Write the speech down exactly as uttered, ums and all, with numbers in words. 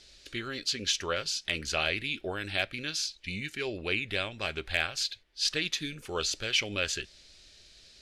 Experiencing stress, anxiety, or unhappiness? Do you feel weighed down by the past? Stay tuned for a special message.